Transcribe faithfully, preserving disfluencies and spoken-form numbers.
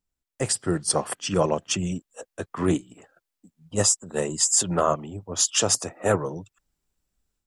Experts of geology agree. Yesterday's tsunami was just a herald